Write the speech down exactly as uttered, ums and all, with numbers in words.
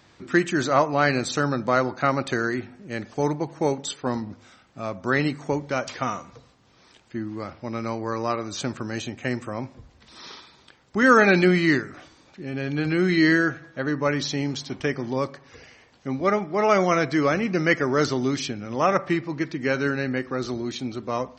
The preacher's outline and sermon Bible commentary and quotable quotes from uh, brainy quote dot com, if you uh, want to know where a lot of this information came from. We are in a new year. And in the new year, everybody seems to take a look. And what do, what do I want to do? I need to make a resolution. And a lot of people get together and they make resolutions about